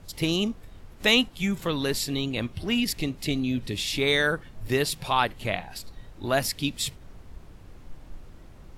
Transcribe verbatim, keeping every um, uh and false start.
team, thank you for listening, and please continue to share this podcast. Let's keep